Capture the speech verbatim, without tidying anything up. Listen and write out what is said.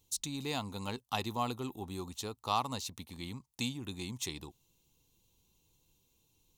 സ്റ്റീലെ അംഗങ്ങൾ അരിവാളുകൾ ഉപയോഗിച്ച് കാർ നശിപ്പിക്കുകയും തീയിടുകയും ചെയ്തു.